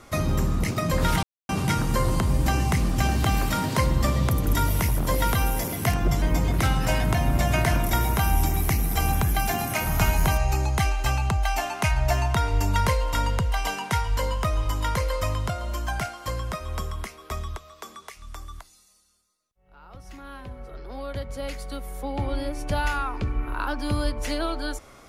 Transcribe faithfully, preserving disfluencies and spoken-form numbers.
Takes to fool this town. I'll do it till the